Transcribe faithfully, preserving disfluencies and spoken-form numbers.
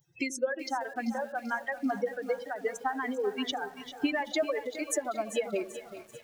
छत्तीसगड, झारखंड, कर्नाटक, मध्य प्रदेश, राजस्थान आणि ओडिशा ही राज्य बैठकीत सहभागी आहेत.